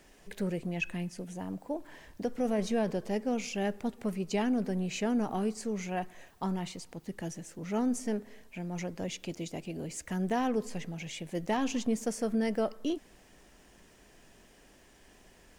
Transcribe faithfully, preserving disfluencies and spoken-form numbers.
niektórych mieszkańców zamku doprowadziła do tego, że podpowiedziano, doniesiono ojcu, że ona się spotyka ze służącym, że może dojść kiedyś do jakiegoś skandalu, coś może się wydarzyć niestosownego i